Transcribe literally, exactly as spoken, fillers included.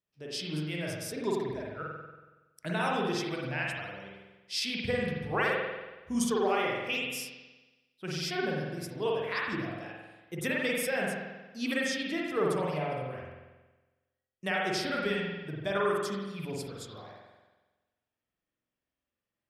that she was in as a singles competitor. And not only did she win the match, by the way, she pinned Britt, who Saraya hates. So she should have been at least a little bit happy about that. It didn't make sense, even if she did throw Toni out of the ring. Now, it should have been the better of two evils for Saraya.